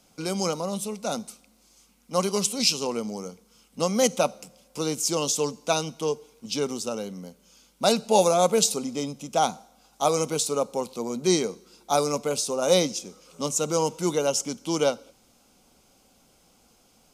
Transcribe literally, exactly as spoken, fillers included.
le mura, ma non soltanto. Non ricostruisce solo le mura, non mette a protezione soltanto Gerusalemme, ma il popolo aveva perso l'identità, avevano perso il rapporto con Dio, avevano perso la legge, non sapevano più che la scrittura